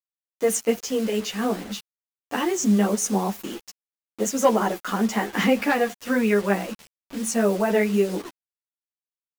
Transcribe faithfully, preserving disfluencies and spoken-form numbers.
this fifteen-day challenge. That is no small feat. This was a lot of content I kind of threw your way. And so whether you